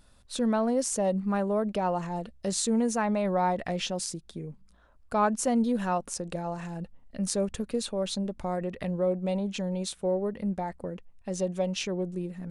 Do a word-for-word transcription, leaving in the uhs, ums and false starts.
Sir Melias said, My lord Galahad, as soon as I may ride I shall seek you. God send you health, said Galahad, and so took his horse and departed, and rode many journeys forward and backward, as adventure would lead him.